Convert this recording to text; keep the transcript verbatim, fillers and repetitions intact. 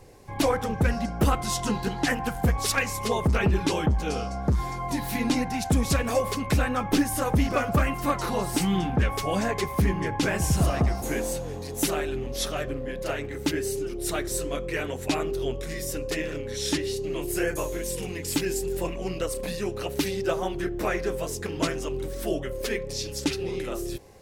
Deutung, wenn die Party stimmt, im Endeffekt scheißt du auf deine Leute. Definier dich durch einen Haufen kleiner Pisser wie beim Weinverkosten. Hm, der vorher gefiel mir besser. Sei gewiss, die Zeilen umschreiben mir dein Gewissen. Du zeigst immer gern auf andere und liest in deren Geschichten. Und selber willst du nix wissen von Undas Biografie. Da haben wir beide was gemeinsam, du Vogel, fick dich ins Knie.